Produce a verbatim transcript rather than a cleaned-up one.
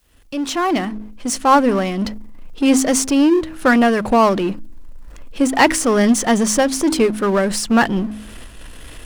In China, his fatherland, he is esteemed for another quality, his excellence as a substitute for roast mutton.